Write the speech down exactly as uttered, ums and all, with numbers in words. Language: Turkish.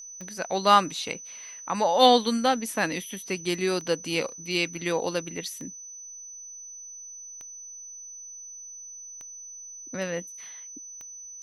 Güzel, olağan bir şey. Ama o olduğunda bir saniye üst üste geliyor da diye diyebiliyor olabilirsin. Evet.